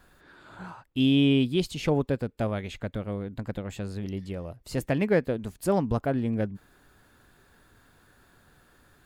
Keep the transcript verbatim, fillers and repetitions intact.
И есть еще вот этот товарищ, который, на которого сейчас завели дело. Все остальные говорят, в целом блокада Ленинграда...